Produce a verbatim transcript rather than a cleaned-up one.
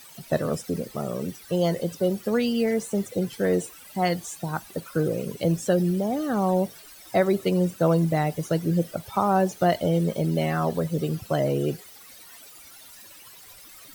federal student loans. And it's been three years since interest had stopped accruing. And so now everything is going back. It's like we hit the pause button and now we're hitting play.